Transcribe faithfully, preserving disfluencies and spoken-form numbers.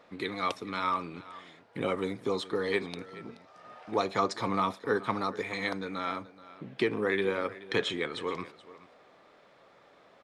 getting off the mound. And, you know, everything feels great, and, and like how it's coming off or coming out the hand, and uh, getting ready to pitch again is what I'm